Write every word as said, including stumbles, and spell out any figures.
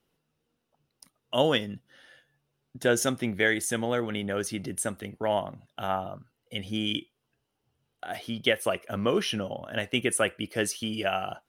Owen does something very similar when he knows he did something wrong. Um, and he, uh, he gets like emotional. And I think it's like, because he, uh,